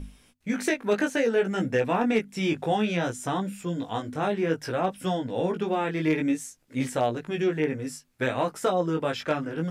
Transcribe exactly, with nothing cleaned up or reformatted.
Yüksek vaka sayılarının devam ettiği Konya, Samsun, Antalya, Trabzon, Ordu valilerimiz, il sağlık müdürlerimiz ve halk sağlığı başkanlarımız